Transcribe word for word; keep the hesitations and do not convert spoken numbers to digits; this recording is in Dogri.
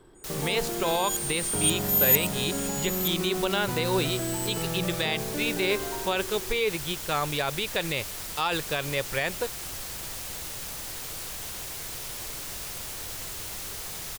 में स्टाक दे सटीक स्तरें गी यकीनी बनांदे होई इक इन्वेंटरी दे फर्क-भेद गी कामयाबी कन्नै हल करने परैंत्त